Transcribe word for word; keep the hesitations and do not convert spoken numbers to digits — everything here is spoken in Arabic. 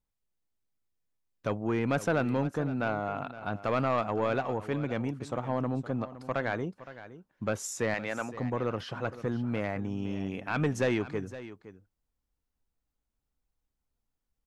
طب ومثلا ممكن آه، طب انا هو لا هو فيلم جميل بصراحة وانا ممكن اتفرج عليه. بس يعني انا ممكن برضه ارشح لك فيلم يعني عامل زيه كده.